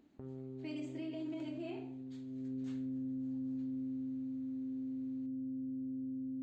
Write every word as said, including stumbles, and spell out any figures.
फिर स्त्रीलिंग में लिखे